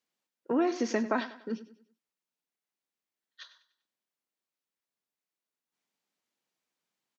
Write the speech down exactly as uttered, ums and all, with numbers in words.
Ouais, c'est sympa.